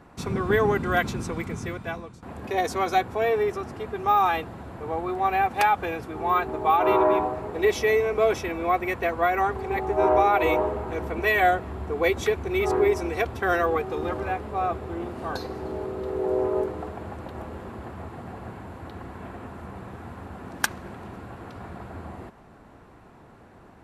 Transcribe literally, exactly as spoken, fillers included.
From the rearward direction so we can see what that looks like. Okay, so as I play these, let's keep in mind that what we want to have happen is we want the body to be initiating the motion, and we want to get that right arm connected to the body, and from there, the weight shift, the knee squeeze, and the hip turn are what deliver that club through the target.